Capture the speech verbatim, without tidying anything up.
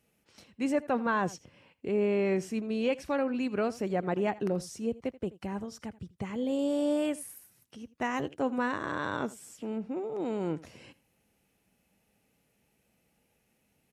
Dice Tomás, eh, si mi ex fuera un libro, se llamaría Los siete pecados capitales. ¿Qué tal, Tomás? Uh-huh.